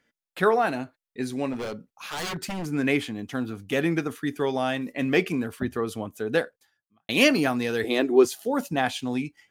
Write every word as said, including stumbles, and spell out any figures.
Carolina is one of the higher teams in the nation in terms of getting to the free throw line and making their free throws once they're there. Miami, on the other hand, was fourth nationally